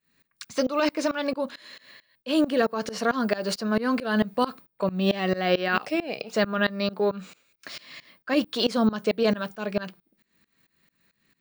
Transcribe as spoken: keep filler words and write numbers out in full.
Sitten tulee ehkä semmoinen niinku henkilökohtaisessa rahankäytössä jonkinlainen pakko mieleen ja okay. semmoinen niinku kaikki isommat ja pienemmät tarkinnat